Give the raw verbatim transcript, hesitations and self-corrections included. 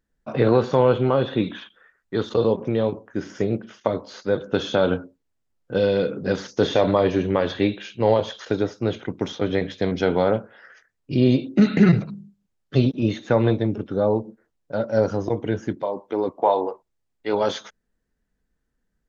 Em relação aos mais ricos, eu sou da opinião que sim, que de facto se deve taxar, eh, deve-se taxar mais os mais ricos. Não acho que seja nas proporções em que estamos agora. E, e, e especialmente em Portugal, a, a razão principal pela qual eu acho que